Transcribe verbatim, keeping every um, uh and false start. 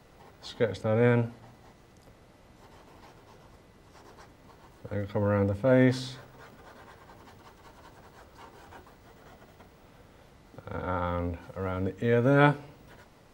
sketch that in. And come around the face. And around the ear there.